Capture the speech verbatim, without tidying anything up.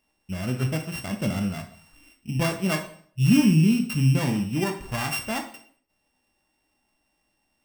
not a defensive something, I don't know. But, you know, you need to know your prospect